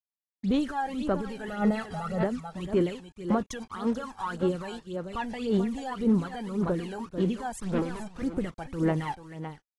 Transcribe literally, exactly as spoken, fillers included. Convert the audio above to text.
பீகாரின் பகுதிகளான மகதம், மிதிலை மற்றும் அங்கம் ஆகியவை பண்டைய இந்தியாவின் மத நூல்களிலும் இதிகாசங்களிலும் குறிப்பிடப்பட்டுள்ளன.